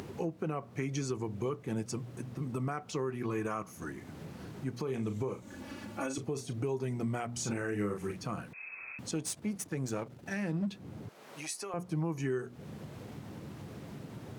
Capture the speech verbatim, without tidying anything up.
open up pages of a book and it's a, it, the map's already laid out for you. You play in the book, as opposed to building the map scenario every time. So it speeds things up, and you still have to move your